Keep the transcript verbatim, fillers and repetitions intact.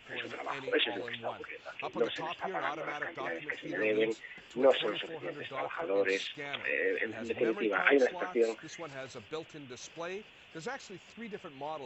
Eso es lo que está ocurriendo aquí. No se les está pagando las cantidades que se deben, no son suficientes trabajadores. Eh, en definitiva, hay una situación